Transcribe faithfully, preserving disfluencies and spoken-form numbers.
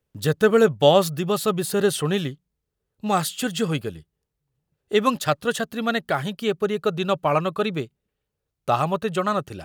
ଯେତେବେଳେ ବସ୍ ଦିବସ ବିଷୟରେ ଶୁଣିଲି, ମୁଁ ଆଶ୍ଚର୍ଯ୍ୟ ହୋଇଗଲି, ଏବଂ ଛାତ୍ରଛାତ୍ରୀମାନେ କାହିଁକି ଏପରି ଏକ ଦିନ ପାଳନ କରିବେ ତାହା ମୋତେ ଜଣା ନଥିଲା।